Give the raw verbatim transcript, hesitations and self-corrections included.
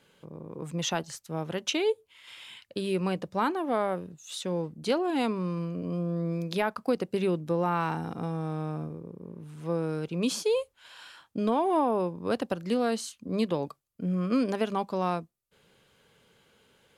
вмешательства врачей, и мы это планово все делаем. Я какой-то период была в ремиссии, но это продлилось недолго. Наверное, около